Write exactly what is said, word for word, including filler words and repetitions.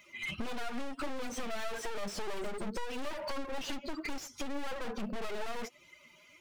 Nunavut comenzará a hacer acciones ejecutorias con proyectos que tienen particularidades